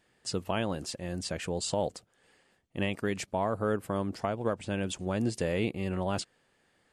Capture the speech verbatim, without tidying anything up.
of violence and sexual assault. An Anchorage bar heard from tribal representatives Wednesday in an Alaska